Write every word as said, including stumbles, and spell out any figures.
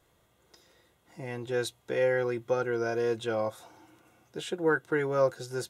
and just barely butter that edge off. This should work pretty well because this